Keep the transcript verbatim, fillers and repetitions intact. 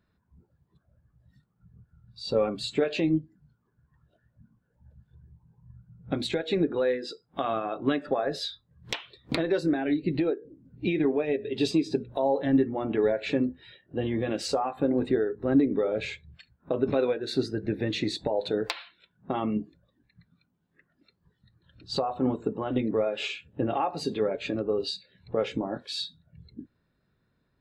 So I'm stretching I'm stretching the glaze uh, lengthwise, and it doesn't matter, you could do it either way, but it just needs to all end in one direction. Then you're going to soften with your blending brush. Oh, the, by the way, this is the Da Vinci Spalter. Um, soften with the blending brush in the opposite direction of those brush marks.